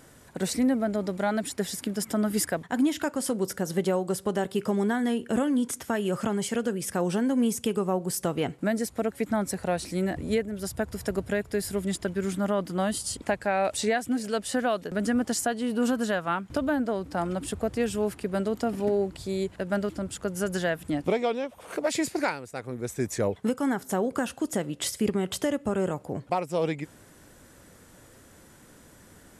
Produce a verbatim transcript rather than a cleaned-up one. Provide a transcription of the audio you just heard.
Rośliny będą dobrane przede wszystkim do stanowiska. Agnieszka Kosobucka z Wydziału Gospodarki Komunalnej, Rolnictwa i Ochrony Środowiska Urzędu Miejskiego w Augustowie. Będzie sporo kwitnących roślin. Jednym z aspektów tego projektu jest również ta bioróżnorodność, taka przyjazność dla przyrody. Będziemy też sadzić duże drzewa. To będą tam na przykład jeżówki, będą tawułki, będą tam na przykład zadrzewnie. W regionie chyba się nie spotkałem z taką inwestycją. Wykonawca Łukasz Kucewicz z firmy Cztery Pory Roku. Bardzo oryginalny.